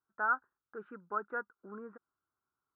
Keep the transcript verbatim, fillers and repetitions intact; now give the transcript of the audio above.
जाता तशी बचत उणी